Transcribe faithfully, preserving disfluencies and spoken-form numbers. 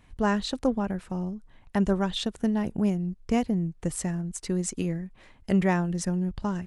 splash of the waterfall and the rush of the night wind deadened the sounds to his ear and drowned his own reply.